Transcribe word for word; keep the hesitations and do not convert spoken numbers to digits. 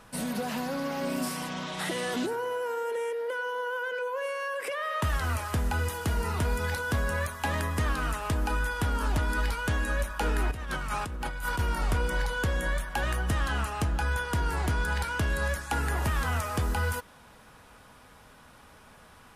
Through the highways and on and on we'll go.